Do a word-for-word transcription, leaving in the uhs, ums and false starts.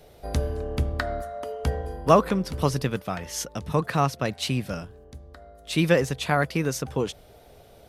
Welcome to Positive Advice, a podcast by Chiva. Chiva is a charity that supports